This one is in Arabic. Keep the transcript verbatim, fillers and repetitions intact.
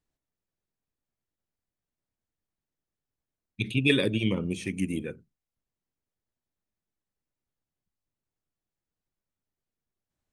اكيد القديمه مش الجديده.